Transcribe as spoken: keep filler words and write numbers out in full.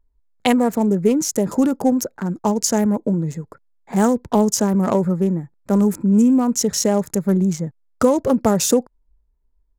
En waarvan de winst ten goede komt aan Alzheimer-onderzoek. Help Alzheimer overwinnen. Dan hoeft niemand zichzelf te verliezen. Koop een paar sokken